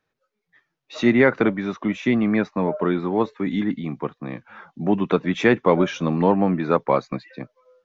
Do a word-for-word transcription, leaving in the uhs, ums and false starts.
Все реакторы без исключения местного производства или импортные будут отвечать повышенным нормам безопасности.